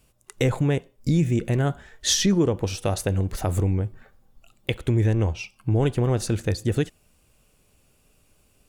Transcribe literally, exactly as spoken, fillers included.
έχουμε ήδη ένα σίγουρο ποσοστό ασθενών που θα βρούμε εκ του μηδενός. Μόνο και μόνο με τις self-test. Γι' αυτό